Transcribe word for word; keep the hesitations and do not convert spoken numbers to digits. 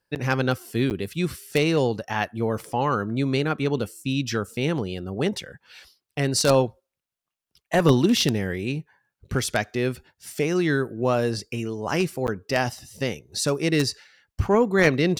didn't have enough food. If you failed at your farm, you may not be able to feed your family in the winter. And so evolutionary perspective, failure was a life or death thing. So it is programmed into